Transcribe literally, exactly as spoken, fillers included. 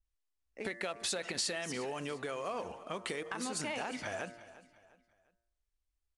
Pick up Second Samuel and you'll go, oh, okay, this isn't that bad.